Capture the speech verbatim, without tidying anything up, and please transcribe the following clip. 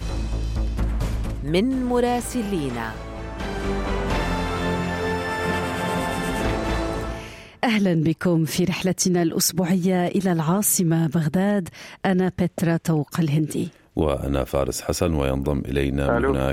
من مراسلينا. أهلا بكم في رحلتنا الأسبوعية إلى العاصمة بغداد. أنا بترا طوق الهندي وأنا فارس حسن، وينضم إلينا هنا